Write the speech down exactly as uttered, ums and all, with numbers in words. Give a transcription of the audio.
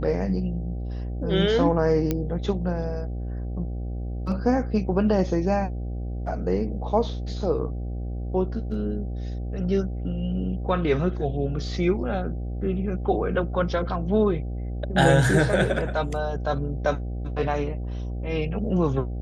bé, nhưng ừ, Ừ. sau này nói chung là nó khác, khi có vấn đề xảy ra bạn đấy cũng khó xoay sở. Cô cứ như ừ, quan điểm hơi cổ hủ một xíu là cứ như cụ ấy đông con cháu càng vui. Ờ. Mình cứ xác định là tầm ờ, tầm tầm người này ê, nó cũng vừa vừa